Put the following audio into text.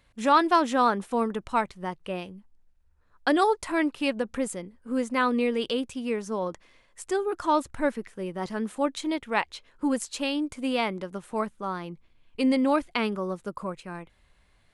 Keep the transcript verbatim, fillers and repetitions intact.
Jean Valjean formed a part of that gang. An old turnkey of the prison, who is now nearly eighty years old, still recalls perfectly that unfortunate wretch who was chained to the end of the fourth line, in the north angle of the courtyard.